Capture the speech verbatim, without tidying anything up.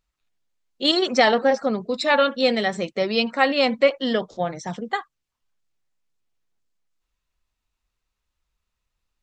Y ya lo coges con un cucharón y en el aceite bien caliente lo pones a fritar.